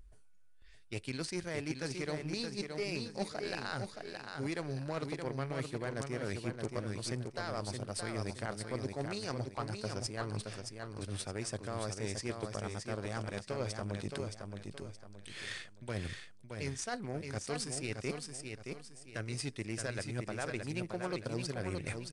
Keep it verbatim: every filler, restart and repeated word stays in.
Y aquí los israelitas dijeron, Migiten, ojalá, ojalá hubiéramos muerto por mano de Jehová en la tierra de Egipto, cuando nos sentábamos a las ollas de carne, cuando comíamos pan hasta saciarnos, pues nos habéis sacado a este desierto para matar de hambre a toda esta multitud. Bueno, en Salmo catorce siete también se utiliza la misma palabra, y miren cómo lo traduce la Biblia.